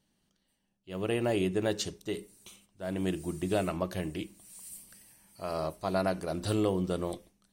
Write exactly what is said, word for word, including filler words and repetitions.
ఎవరైనా ఏదైనా చెప్తే దాన్ని మీరు గుడ్డిగా నమ్మకండి. ఫలానా గ్రంథంలో ఉందనో